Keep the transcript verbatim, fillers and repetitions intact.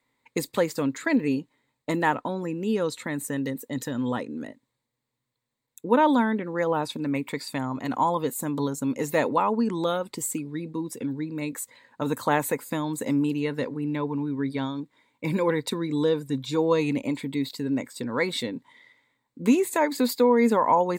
is placed on Trinity and not only Neo's transcendence into enlightenment. What I learned and realized from the Matrix film and all of its symbolism is that while we love to see reboots and remakes of the classic films and media that we know when we were young in order to relive the joy and introduce to the next generation, these types of stories are always